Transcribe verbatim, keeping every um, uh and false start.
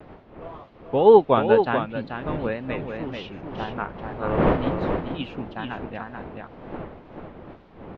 博物馆的展品分为美术史展览和民俗艺术展览两。